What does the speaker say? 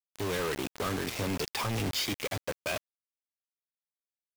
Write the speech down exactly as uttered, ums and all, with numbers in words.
popularity garnered him the tongue-in-cheek epithet